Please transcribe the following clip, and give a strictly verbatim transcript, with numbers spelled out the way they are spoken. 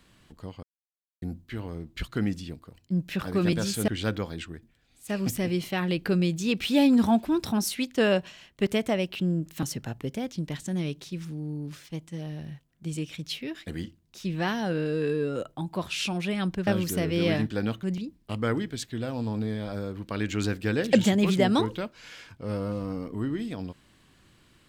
Encore une pure, pure comédie encore. Une pure avec comédie. Un personnage ça... que j'adorais jouer. Ça, vous savez faire les comédies. Et puis, il y a une rencontre ensuite, euh, peut-être avec une... Enfin, c'est pas peut-être, une personne avec qui vous faites euh, des écritures. Eh oui. Qui va euh, encore changer un peu, ah, vous de, savez, de euh, votre vie. Ah bah oui, parce que là, on en est... À, vous parlez de Joseph Gallet, je Bien suppose, évidemment. Euh, oui, oui. On...